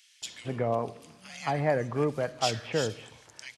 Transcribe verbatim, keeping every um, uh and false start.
ago, I had a group at our church